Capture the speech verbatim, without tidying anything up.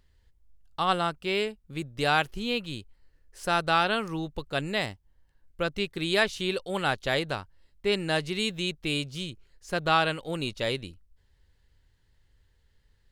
हालांके विद्यार्थियें गी सधारण रूप कन्नै प्रतिक्रियाशील होना चाहिदा ते नजरी दी तेजी सधारण होनी चाहिदी।